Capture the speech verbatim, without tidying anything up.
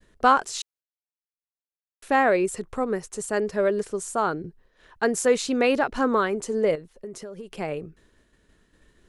But fairies had promised to send her a little son, and so she made up her mind to live until he came.